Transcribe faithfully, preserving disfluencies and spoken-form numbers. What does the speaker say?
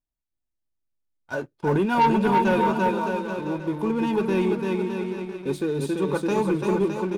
अ, थोड़ी ना वो मुझे बताएगा, वो बिल्कुल भी नहीं बताएगी बताएगी। ऐसे ऐसे जो करता है वो बिल्कुल भी